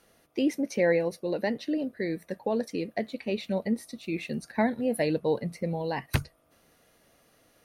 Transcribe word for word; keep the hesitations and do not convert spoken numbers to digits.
These materials will eventually improve the quality of educational institutions currently available in Timor-Leste.